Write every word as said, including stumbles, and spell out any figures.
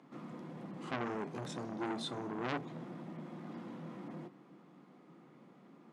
for S M D SolderWork.